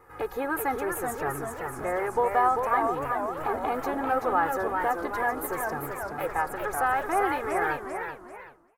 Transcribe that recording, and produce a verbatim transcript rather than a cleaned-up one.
A keyless entry system, variable bell timing, an engine immobilizer theft deterrent system, a passenger side vanity mirror.